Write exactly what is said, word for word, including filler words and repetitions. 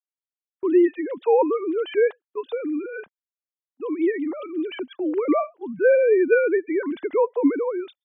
Polisen talar hundratjugoett och sen de egna hundratjugotvåorna. Och det är det lite grann vi ska prata om idag just.